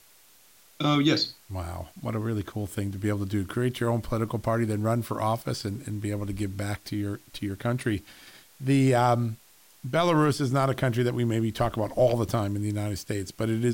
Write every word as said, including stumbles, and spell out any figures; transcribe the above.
Oh, uh, yes. Wow. What a really cool thing to be able to do. Create your own political party, then run for office and, and be able to give back to your to your country. The um, Belarus is not a country that we maybe talk about all the time in the United States, but it is